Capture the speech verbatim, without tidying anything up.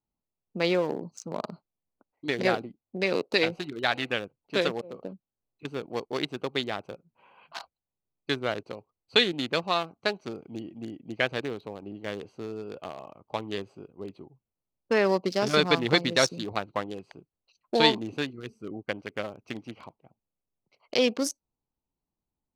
没有什么，没有没有压力，没有对，但是有压力的人，就是我的对对对。就是我我一直都被压着，就是那一种。所以你的话，这样子你你你刚才对我说你应该也是，呃，逛夜市为主。对，我比较喜欢不你会比逛夜市。较喜欢逛夜市，所以我你是因为食物跟这个经济考量。诶，不是